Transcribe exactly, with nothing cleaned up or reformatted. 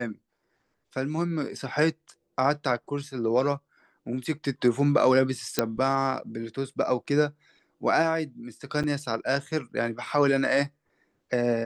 قدامي. فالمهم صحيت قعدت على الكرسي اللي ورا ومسكت التليفون بقى ولابس السماعة بلوتوث بقى وكده، وقاعد مستكنيس على الآخر، يعني بحاول أنا إيه آه